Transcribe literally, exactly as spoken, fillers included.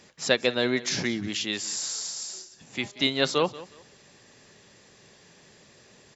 secondary three, which is fifteen years old.